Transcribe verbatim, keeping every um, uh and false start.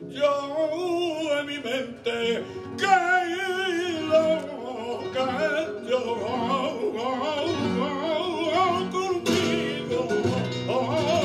Yo en mi mente que lo que yo